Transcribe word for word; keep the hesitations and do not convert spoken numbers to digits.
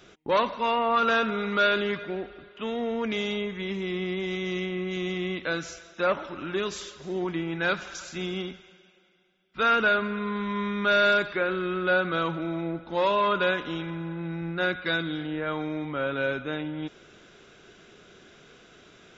وقال الملك ائتوني به أستخلصه لنفسي فلما كلمه قال إنك اليوم لدينا